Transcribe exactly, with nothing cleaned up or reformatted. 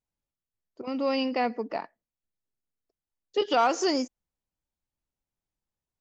多多应该不敢，最主要是你